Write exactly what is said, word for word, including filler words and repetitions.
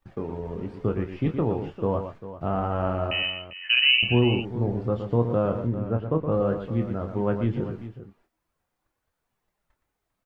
эту историю считывал, что а, был, ну, за что-то, за что-то, очевидно, был обижен.